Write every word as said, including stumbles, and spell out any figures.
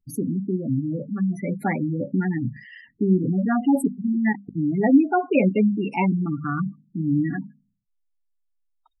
สิ่งที่เปลี่ยนเยอะมันใช้ไฟเยอะมากคือมันก็แค่สิบห้าอย่างเงี้ยแล้วนี่ต้องเปลี่ยนเป็นกี่แอมป์เหรอคะอย่างเงี้ย